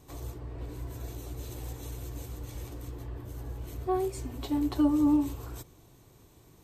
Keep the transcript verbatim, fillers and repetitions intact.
Nice and gentle.